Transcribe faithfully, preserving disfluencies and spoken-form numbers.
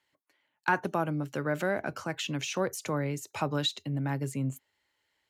At the Bottom of the River, a collection of short stories published in the magazines